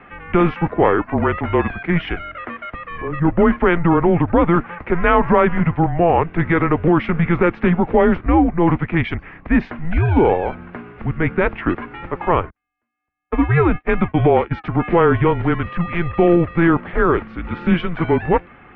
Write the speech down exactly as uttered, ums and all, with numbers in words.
does require parental notification. Uh, your boyfriend or an older brother can now drive you to Vermont to get an abortion because that state requires no notification. This new law would make that trip a crime. Now, the real intent of the law is to require young women to involve their parents in decisions about what